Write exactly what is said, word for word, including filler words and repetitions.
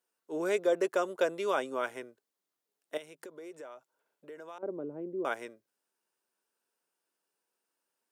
उहे गॾु कमु कंदियूं आयूं आहिनि ऐं हिक ॿिए जा ॾिण वार मल्हाईंदियूं आहिनि।